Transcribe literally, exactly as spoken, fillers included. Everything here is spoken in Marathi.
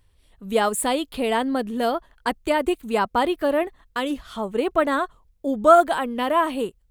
व्यावसायिक खेळांमधलं अत्याधिक व्यापारीकरण आणि हावरेपणा उबग आणणारं आहे.